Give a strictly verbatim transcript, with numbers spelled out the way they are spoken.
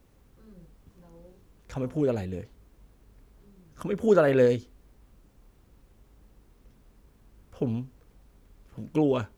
เขาไม่พูดอะไรเลยเขาไม่พูดอะไรเลยผมผมกลัว